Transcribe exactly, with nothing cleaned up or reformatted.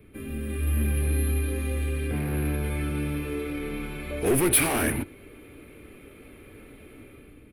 Over time,